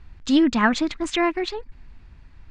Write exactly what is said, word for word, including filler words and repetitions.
Do you doubt it, Mister Egerton?